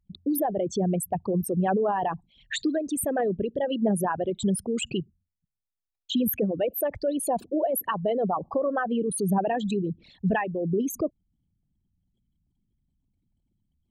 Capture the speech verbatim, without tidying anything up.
uzavretia mesta koncom januára. Študenti sa majú pripraviť na záverečné skúšky. Čínskeho vedca, ktorý sa v ú es á venoval koronavírusu, zavraždili. Vraj bol blízko